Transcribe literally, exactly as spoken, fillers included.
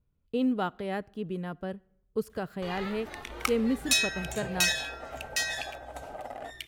ان واقعات کی بنا پر اس کا خیال ہے کہ مصر فتح کرنا